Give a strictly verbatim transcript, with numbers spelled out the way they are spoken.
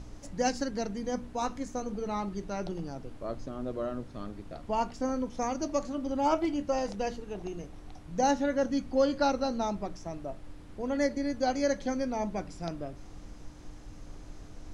दहशतगर्दी ने पाकिस्तान को बदनाम किया है दुनिया ते पाकिस्तान का बड़ा नुकसान किया पाकिस्तान का नुकसान तो पाकिस्तान बदनाम भी किया है इस दहशतगर्दी ने दहशतगर्दी कोई करदा नाम पाकिस्तान का उन्होंने इतनी दाड़ियां रखिया उन्हें नाम पाकिस्तान का